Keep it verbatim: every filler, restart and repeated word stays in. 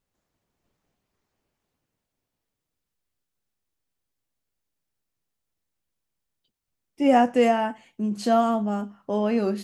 对呀，对呀，你知道吗？我有